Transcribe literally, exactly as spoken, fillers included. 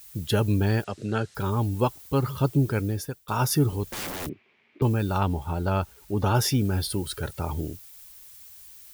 जब मैं अपना काम वक्त पर ख़त्म करने से क़ासिर होता हूँ, तो मैं लामुहाला उदासी महसूस करता हूँ।